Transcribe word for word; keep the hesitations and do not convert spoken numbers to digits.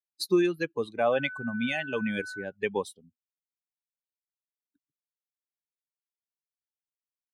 estudios de posgrado en economía en la Universidad de Boston.